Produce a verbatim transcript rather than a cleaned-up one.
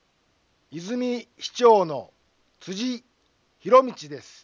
泉市長の辻博道です。